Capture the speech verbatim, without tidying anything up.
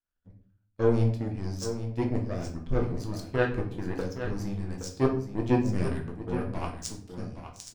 owing to his dignified repose, was caricatured as posing in a stiff, rigid manner before a box of plays.